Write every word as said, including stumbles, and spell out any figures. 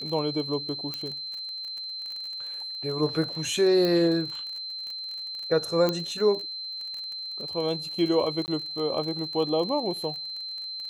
dans les développés couchés? Développé couché, quatre-vingt-dix kilos. quatre-vingt-dix kilos avec le, pe- avec le poids de la barre ou sans?